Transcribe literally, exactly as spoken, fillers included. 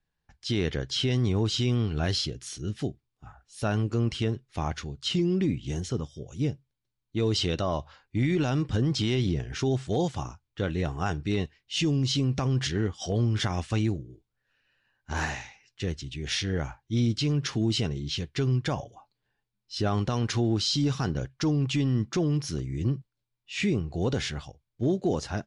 借着牵牛星来写词赋啊，三更天发出青绿颜色的火焰，又写到盂兰盆节演说佛法，这两岸边凶星当值，红沙飞舞。哎，这几句诗啊，已经出现了一些征兆啊。想当初西汉的中君钟子云殉国的时候，不过才